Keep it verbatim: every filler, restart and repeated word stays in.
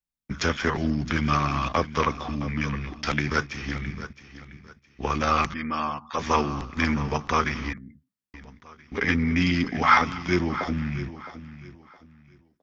انتفعوا بما أدركوا من طلبتهم ولا بما قضوا من وطرهم، وإني أحذركم